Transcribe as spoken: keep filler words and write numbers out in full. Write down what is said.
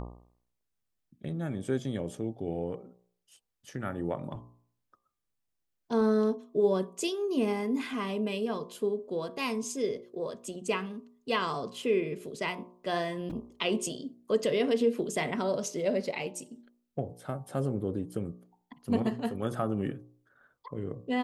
诶，那你最近有出国去哪里玩吗？嗯，我今年还没有出国，但是我即将要去釜山跟埃及。我九月会去釜山，然后十月会去埃及。哦，差差这么多地，这么怎么怎么会差这么远？哎呦，